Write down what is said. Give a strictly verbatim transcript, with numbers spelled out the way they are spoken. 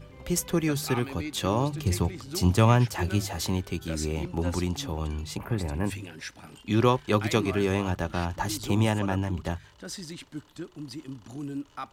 피스토리우스를 거쳐 계속 진정한 자기 자신이 되기 위해 몸부림쳐온 싱클레어는 유럽 여기저기를 여행하다가 다시 데미안을 만납니다.